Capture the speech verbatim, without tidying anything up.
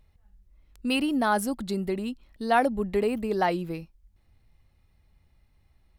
ਮੇਰੀ ਨਾਜ਼ੁਕ ਜਿੰਦੜੀ ਲੜ ਬੁਢੜੇ ਦੇ ਲਾਈ ਵੇ।